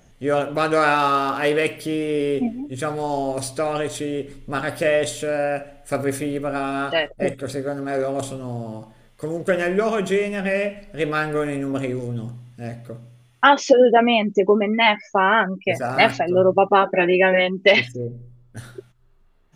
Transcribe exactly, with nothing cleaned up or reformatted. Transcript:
Io vado a- ai vecchi, Mhm. diciamo, storici, Marrakesh, eh, Fabri Fibra, Certo. ecco, secondo me loro sono, comunque nel loro genere rimangono i numeri uno, ecco, Assolutamente, come Neffa anche. Neffa è il esatto, loro papà praticamente. sì sì.